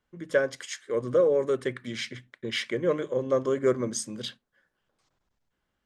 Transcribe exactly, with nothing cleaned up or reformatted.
Bir tane küçük odada orada tek bir ışık ışık yanıyor. Onu ondan dolayı görmemişsindir.